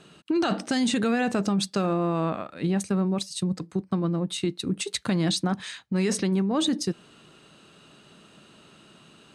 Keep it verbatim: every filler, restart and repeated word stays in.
Ну да, тут они еще говорят о том, что если вы можете чему-то путному научить, учить, конечно, но если не можете,